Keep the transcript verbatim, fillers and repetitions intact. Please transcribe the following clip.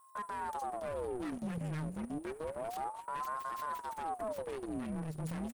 Responsabili